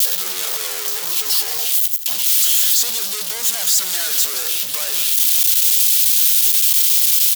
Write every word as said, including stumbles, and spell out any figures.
See, they both have some merit to it, but